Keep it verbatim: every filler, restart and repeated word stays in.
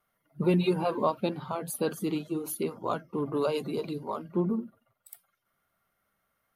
When you have open heart surgery, you say, what to do I really want to do?